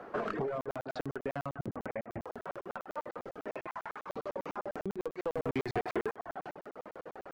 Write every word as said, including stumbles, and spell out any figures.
We all got simmer down. We go get all the music here.